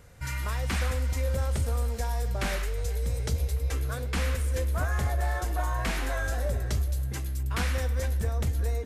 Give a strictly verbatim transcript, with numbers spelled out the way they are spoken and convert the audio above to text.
My son kill a son guy by day and crucify them by night. I never just play